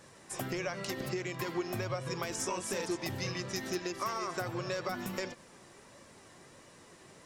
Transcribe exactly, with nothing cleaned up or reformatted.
Here I keep hearing they will never see my sunset. So be ability till infinite, uh. I will never empty.